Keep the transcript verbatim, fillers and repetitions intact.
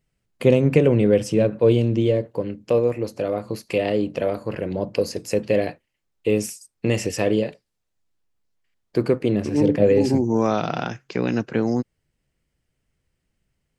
¿Creen que la universidad hoy en día, con todos los trabajos que hay, trabajos remotos, etcétera, es necesaria? ¿Tú qué opinas acerca de eso? Uh, ah, qué buena pregunta.